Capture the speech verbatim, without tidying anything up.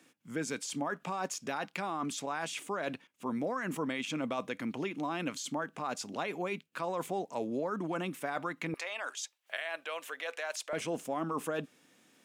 Visit smartpots.com slash Fred for more information about the complete line of SmartPots lightweight, colorful, award-winning fabric containers. And don't forget that special Farmer Fred